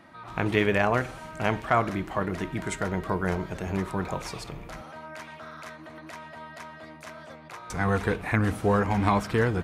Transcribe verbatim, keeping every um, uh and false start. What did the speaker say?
I'm David Allard. I'm proud to be part of the e-prescribing program at the Henry Ford Health System. I work at Henry Ford Home Health Care, the